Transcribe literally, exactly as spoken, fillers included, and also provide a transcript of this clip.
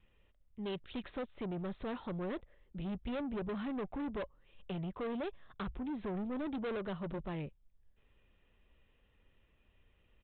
নেটফ্লিক্সত cinema চোৱাৰ সময়ত V P N ব্যৱহাৰ নকৰিব। এনে কৰিলে আপুনি জৰিমনা দিব লগা হ'ব পাৰে।